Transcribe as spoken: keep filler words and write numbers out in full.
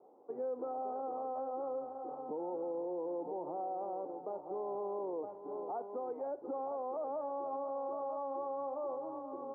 تو محبت و عطای تو